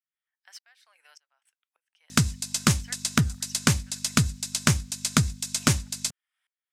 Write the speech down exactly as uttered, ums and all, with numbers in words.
especially those of us with kids. Certainly